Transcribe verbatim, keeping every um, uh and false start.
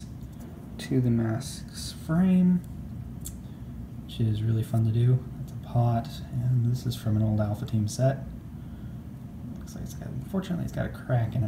to the mask's frame, which is really fun to do. It's a pot, and this is from an old Alpha Team set. Looks like it's got, unfortunately, it's got a crack in it.